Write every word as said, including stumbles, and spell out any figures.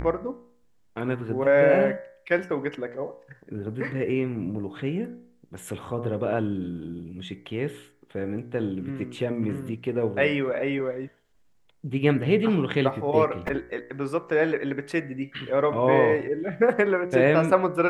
برضو. انا اتغديت بقى. وكلت وجيت لك اهو. اتغديت بقى ايه، ملوخية. بس الخضرة بقى، ال- مش الكياس. فاهم انت اللي مم، بتتشمس دي مم. كده و... ايوه ايوه ايوه. دي جامدة، هي دي ده ح- الملوخية اللي ده حوار تتاكل. ال... ال... بالظبط اللي اللي بتشد دي يا رب اه. اللي اللي بتشد بتاع فاهم. سمو